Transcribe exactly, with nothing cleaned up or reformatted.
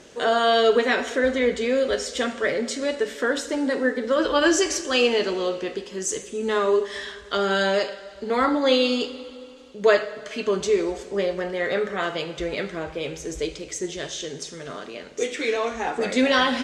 Uh, without further ado, let's jump right into it. The first thing that we're going to, well, let's explain it a little bit, because if you know, uh, normally what people do when, when they're improving, doing improv games, is they take suggestions from an audience. Which we don't have We right do now. not